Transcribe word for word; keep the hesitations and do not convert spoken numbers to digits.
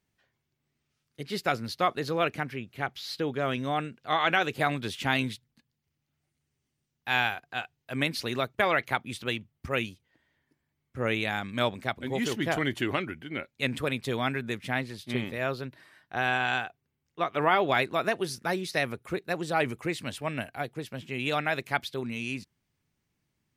it just doesn't stop. There's a lot of country cups still going on. I know the calendar's changed uh, uh, immensely. Like Ballarat Cup used to be pre pre um, Melbourne Cup. And it used to be twenty-two hundred, didn't it? In twenty-two hundred, they've changed it to two thousand. Mm. Uh, like the railway, like that was they used to have a that was over Christmas, wasn't it? Oh, Christmas, New Year. I know the Cup's still New Year's.